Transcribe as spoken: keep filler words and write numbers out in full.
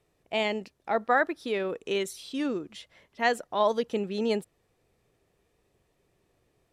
And our barbecue is huge. It has all the convenience.